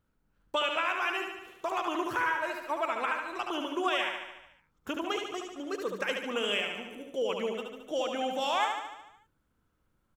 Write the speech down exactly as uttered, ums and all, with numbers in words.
เปิดร้านมานี่ต้องรับมือลูกค้าเลยเขามาหลังร้านต้องรับมือมึงด้วยอ่ะคือมึงไม่ไม่มึงไม่สนใจกูเลยอ่ะกูโกรธอยู่กูโกรธอยู่ฟอส